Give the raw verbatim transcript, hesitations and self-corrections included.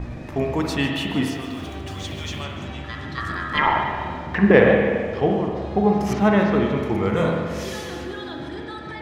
봄꽃이 피고 있어도 좀 조심조심하는 분위기. 근데 더울 혹은 부산에서 요즘 보면은